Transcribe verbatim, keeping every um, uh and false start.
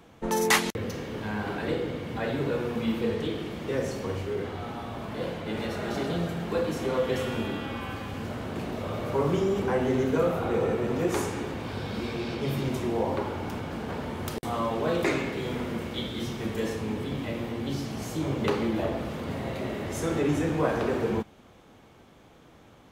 Uh, Ali, are you a movie fanatic? Yes, for sure. Okay. In this question, what is your best movie? For me, I really love the Avengers Infinity War. Uh, why do you think it is the best movie and which scene that you like? So the reason why I love the movie